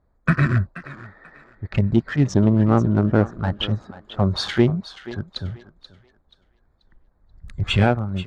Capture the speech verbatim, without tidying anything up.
You can decrease the minimum number of matches from three to two. If you have only